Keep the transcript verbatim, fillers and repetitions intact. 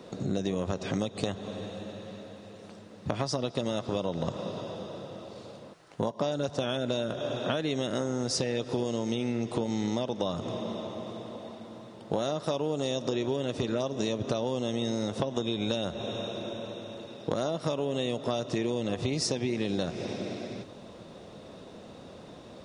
الذي هو فتح مكة، فحصل كما أخبر الله. وقال تعالى: علم أن سيكون منكم مرضى وآخرون يضربون في الأرض يبتغون من فضل الله وآخرون يقاتلون في سبيل الله.